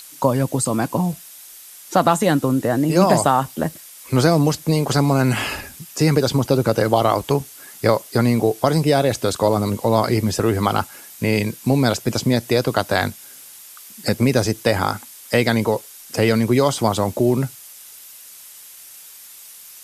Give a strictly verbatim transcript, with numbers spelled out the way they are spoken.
kun on joku somekohu? Sä oot asiantuntija, niin Joo. mitä sä ajattelet? No se on musta niinku semmoinen, siihen pitäisi musta etukäteen varautua. Jo, jo niinku, varsinkin järjestöissä, kun ollaan, ollaan ihmisryhmänä, niin mun mielestä pitäisi miettiä etukäteen, että mitä sitten tehdään. Eikä niinku, se ei ole niinku jos, vaan se on kun.